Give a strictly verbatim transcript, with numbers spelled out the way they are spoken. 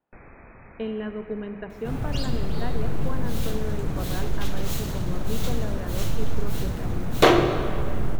En la documentación parlamentaria, Juan Antonio del Corral aparece como rico labrador y propietario.